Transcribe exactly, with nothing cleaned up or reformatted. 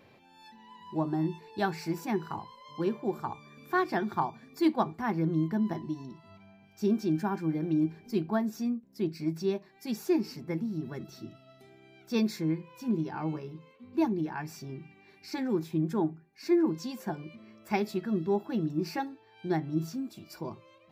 我们要实现好、维护好、发展好最广大人民根本利益，紧紧抓住人民最关心、最直接、最现实的利益问题，坚持尽力而为、量力而行，深入群众、深入基层，采取更多惠民生、暖民心举措，